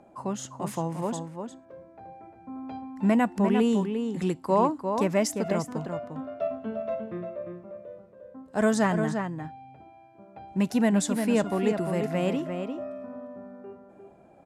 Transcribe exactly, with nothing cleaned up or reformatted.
ο φόβος, ο φόβος με ένα πολύ, πολύ γλυκό, γλυκό και ευαίσθητο τρόπο. τρόπο. Ροζάνα. Ροζάνα. Με κείμενο Σοφία Πολίτου Βερβέρη